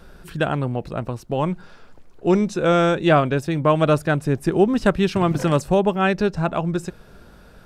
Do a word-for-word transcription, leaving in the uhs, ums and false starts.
viele andere Mobs einfach spawnen. Und äh, ja, und deswegen bauen wir das Ganze jetzt hier oben. Ich habe hier schon mal ein bisschen was vorbereitet, hat auch ein bisschen